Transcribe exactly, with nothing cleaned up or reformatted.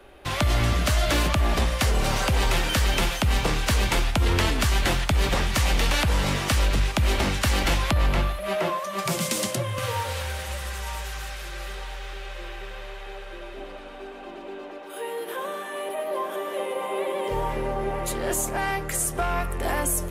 Just like a spark that's